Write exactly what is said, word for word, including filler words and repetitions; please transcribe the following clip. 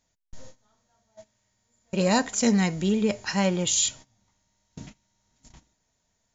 реакция на билли айлиш